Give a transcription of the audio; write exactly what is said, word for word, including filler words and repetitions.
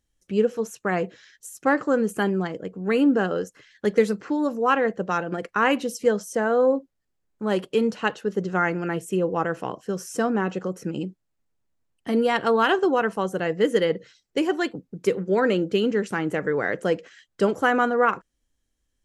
beautiful spray, sparkle in the sunlight, like rainbows, like there's a pool of water at the bottom. Like I just feel so like in touch with the divine when I see a waterfall. It feels so magical to me. And yet a lot of the waterfalls that I visited, they have like d- warning danger signs everywhere. It's like, don't climb on the rock.